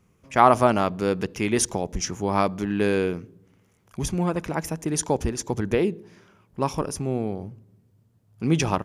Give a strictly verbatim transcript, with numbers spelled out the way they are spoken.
مش عارف انا بالتلسكوب نشوفوها بال واسمه هذاك العكس تاع التلسكوب، تلسكوب البعيد، والاخر اسمه المجهر.